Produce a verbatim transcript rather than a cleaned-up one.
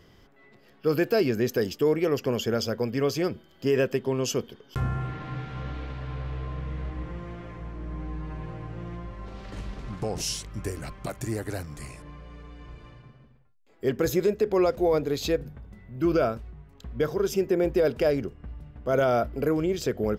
Los detalles de esta historia los conocerás a continuación. Quédate con nosotros. Voz de la Patria Grande. El presidente polaco Andrzej Duda viajó recientemente al Cairo para reunirse con el